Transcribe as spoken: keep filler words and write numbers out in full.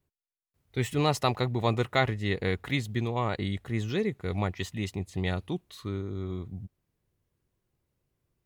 То есть у нас там как бы в андеркарде э, Крис Бенуа и Крис Джерико в матче с лестницами, а тут э,